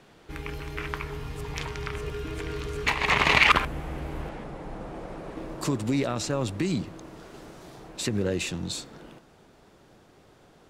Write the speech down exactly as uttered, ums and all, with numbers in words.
Could we ourselves be simulations?